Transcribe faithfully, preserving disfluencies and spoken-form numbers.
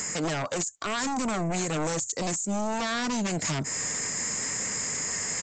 right now is I'm going to read a list, and it's not even complicated.